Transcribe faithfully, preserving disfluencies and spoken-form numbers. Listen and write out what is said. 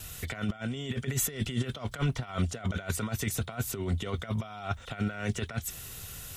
การบานี้ได้ปฏิเสธที่จะตอบคำถามจากบรรดาสมาชิกสภาสูงเกี่ยวกับว่าทานางจะตัด